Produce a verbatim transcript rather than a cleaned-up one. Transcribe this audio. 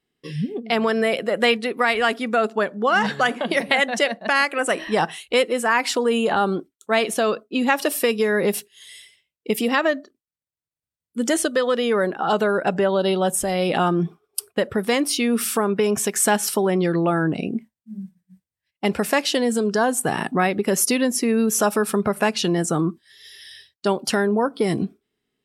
Mm-hmm. And when they, they, they do, right, like you both went, what? Like your head tipped back. And I was like, yeah, it is actually, um, right. So you have to figure if, if you have a, the disability or an other ability, let's say, um, that prevents you from being successful in your learning. Mm-hmm. And perfectionism does that, right? Because students who suffer from perfectionism don't turn work in.